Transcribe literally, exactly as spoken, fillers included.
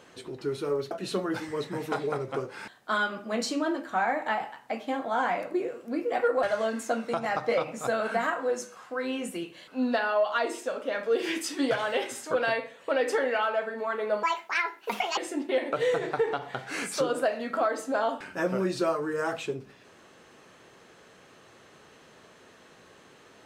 School too, so I was happy somebody from West Milford won it. But um, when she won the car, I I can't lie, we we never let alone something that big. So that was crazy. No, I still can't believe it, to be honest. When I when I turn it on every morning, I'm like, wow, it's nice in here. Still has that new car smell. Emily's uh, reaction.